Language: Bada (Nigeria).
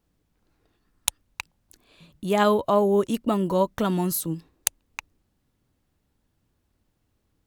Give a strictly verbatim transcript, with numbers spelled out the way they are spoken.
Yau awo ikpangok lamonsu.